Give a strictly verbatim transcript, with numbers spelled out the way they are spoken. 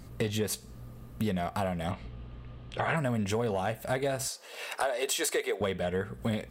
it just, you know, I don't know. Or I don't know, enjoy life, I guess. I, it's just going to get way better when,